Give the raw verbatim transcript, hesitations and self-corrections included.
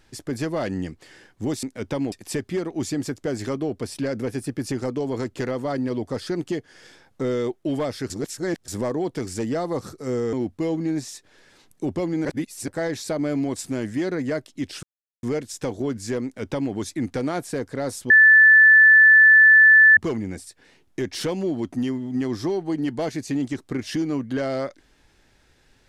спадзяванні. Вось таму цяпер у семьдесят пять гадоў пасля дваццаціпяцігадовага кіравання Лукашэнкі э, у вашых зваротах, заявах э, упэўненасць, упэўненасць такая ж самая моцная вера, як і чвэрць стагоддзя таму. Вось інтанацыя якраз упэўненасць. Чаму вот, не, няўжо вы не бачыце нейкіх прычынаў для